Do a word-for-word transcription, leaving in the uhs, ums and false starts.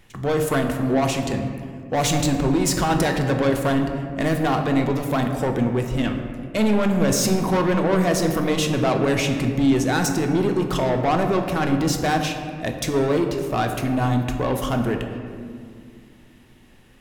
Boyfriend from Washington. Washington police contacted the boyfriend and have not been able to find Corbin with him. Anyone who has seen Corbin or has information about where she could be is asked to immediately call Bonneville County Dispatch at two oh eight, five two nine, twelve hundred.